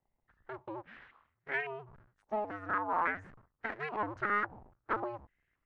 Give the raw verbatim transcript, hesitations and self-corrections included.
Ready? Stages of our lives that we enter, and we